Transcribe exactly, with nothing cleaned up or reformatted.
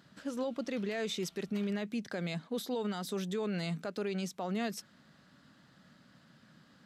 злоупотребляющие спиртными напитками, условно осужденные, которые не исполняют